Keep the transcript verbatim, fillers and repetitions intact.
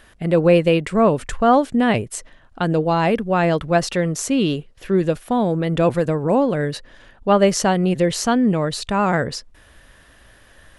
and away they drove twelve nights on the wide, wild western sea, through the foam and over the rollers, while they saw neither sun nor stars.